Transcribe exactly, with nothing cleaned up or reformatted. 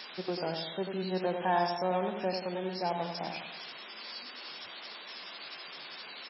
گذاشت به ویژه به پرستاران و پرسنل جوانتر.